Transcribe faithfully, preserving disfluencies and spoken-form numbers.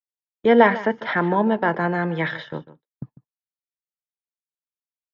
یه لحظه تمام بدنم یخ شد.